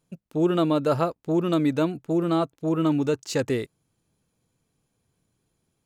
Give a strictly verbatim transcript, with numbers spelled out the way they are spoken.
ಪೂರ್ಣಮದಃ ಪೂರ್ಣಮಿದಂ ಪೂರ್ಣಾತ್ ಪೂರ್ಣಮುದಚ್ಯತೆ